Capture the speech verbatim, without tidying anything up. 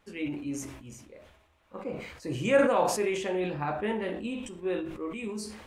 ring is easier. Okay, so here the oxidation will happen and it will produce